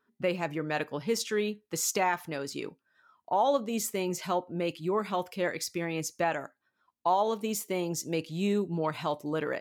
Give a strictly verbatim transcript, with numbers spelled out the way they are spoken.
They have your medical history. The staff knows you. All of these things help make your healthcare experience better. All of these things make you more health literate.